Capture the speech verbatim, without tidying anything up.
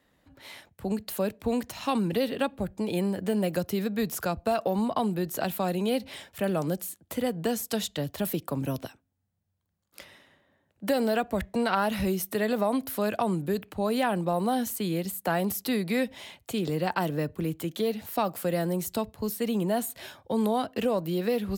Punkt for punkt hamrer rapporten inn det negative budskapet om anbudserfaringer fra landets tredje største trafikkområde. Denne rapporten er høyst relevant for anbud på jernbane, sier Stein Stugu, tidligere R V-politiker, fagforeningstopp hos Ringnes og nå rådgiver hos